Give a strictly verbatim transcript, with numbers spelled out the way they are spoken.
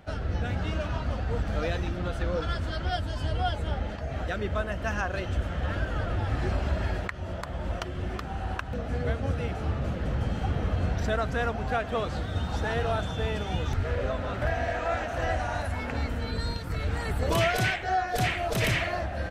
Todavía ninguno hace gol. Ya mi pana estás arrecho. cero a cero muchachos. cero a cero.